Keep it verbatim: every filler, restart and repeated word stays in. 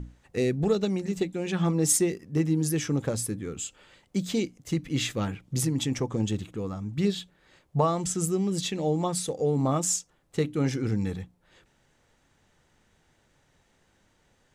Ee, burada milli teknoloji hamlesi dediğimizde şunu kastediyoruz. İki tip iş var bizim için çok öncelikli olan. Bir, bağımsızlığımız için olmazsa olmaz teknoloji ürünleri.